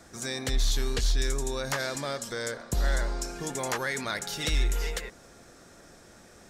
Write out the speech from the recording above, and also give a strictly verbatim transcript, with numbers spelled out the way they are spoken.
In this shoe shit, who'll have my back? Who gon' raise my kids?